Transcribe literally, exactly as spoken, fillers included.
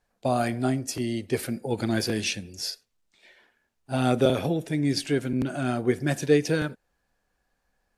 by ninety different organizations. Uh, the whole thing is driven uh, with metadata.